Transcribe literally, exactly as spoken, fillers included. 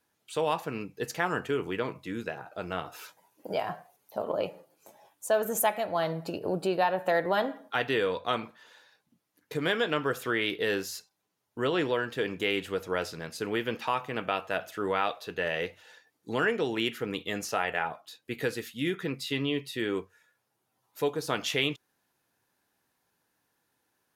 so often it's counterintuitive. We don't do that enough. Yeah, totally. So that was the second one. Do you, do you got a third one? I do. Um, commitment number three is really learn to engage with resonance. And we've been talking about that throughout today, learning to lead from the inside out. Because if you continue to focus on change,